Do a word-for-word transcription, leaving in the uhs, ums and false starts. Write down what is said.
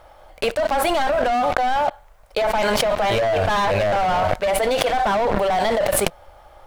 itu pasti ngaruh dong ke ya financial plan yeah, kita gitu. Biasanya kita tahu bulanan dapat sih